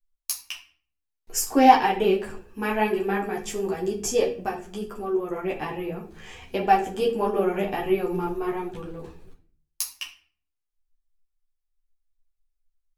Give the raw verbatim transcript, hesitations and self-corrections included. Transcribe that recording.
Square adek mar rangi mar machunga nitie bath gik moluorore ariyo e bath gik moluorore ariyo ma marambulu.